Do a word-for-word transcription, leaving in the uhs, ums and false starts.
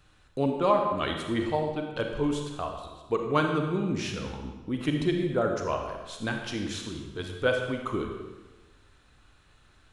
On dark nights, we halted at post houses, but when the moon shone, we continued our drive, snatching sleep as best we could.